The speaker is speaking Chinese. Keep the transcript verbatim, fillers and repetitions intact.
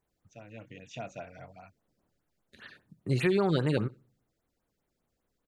这样让别人下载来玩。你是用的那个